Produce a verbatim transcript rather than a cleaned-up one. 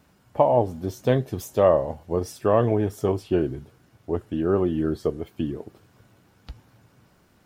Paul's distinctive style was strongly associated with the early years of the field.